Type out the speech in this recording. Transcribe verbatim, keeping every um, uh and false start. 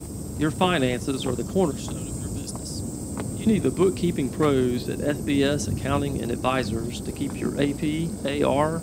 Your finances are the cornerstone of your business. You need the bookkeeping pros at S B S Accounting and Advisors to keep your A P, A R,